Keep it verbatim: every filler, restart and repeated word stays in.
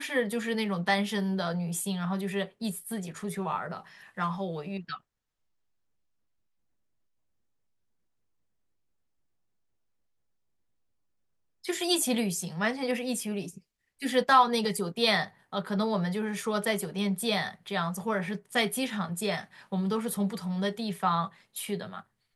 是就是那种单身的女性，然后就是一起自己出去玩儿的，然后我遇到。就是一起旅行，完全就是一起旅行，就是到那个酒店，呃，可能我们就是说在酒店见这样子，或者是在机场见，我们都是从不同的地方去的嘛。